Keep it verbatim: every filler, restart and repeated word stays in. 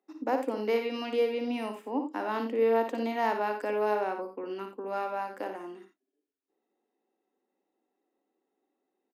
Batunda ebimuli ebimyufu abantu bye batonera abaagalwa baabwe ku lunaku lw'abaagalana.